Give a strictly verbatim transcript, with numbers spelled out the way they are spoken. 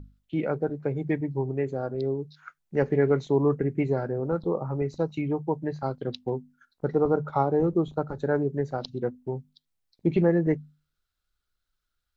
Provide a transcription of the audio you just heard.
कि अगर कहीं पे भी घूमने जा रहे हो या फिर अगर सोलो ट्रिप ही जा रहे हो ना, तो हमेशा चीजों को अपने साथ रखो। मतलब अगर खा रहे हो तो उसका कचरा भी अपने साथ ही रखो, क्योंकि मैंने देख